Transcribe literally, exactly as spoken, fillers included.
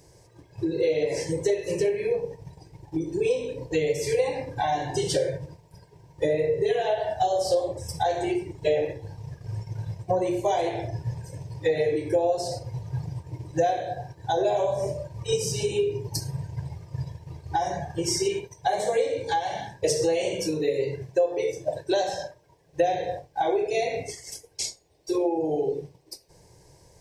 uh, inter interview between the student and teacher. Uh, there are also active um, modified uh, because that allow easy and easy answering and explain to the topics of the class. That uh, we can to